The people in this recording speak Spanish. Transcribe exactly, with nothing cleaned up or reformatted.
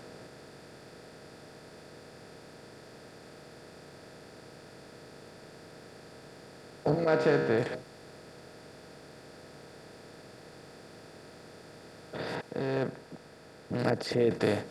Un machete. Eh, machete.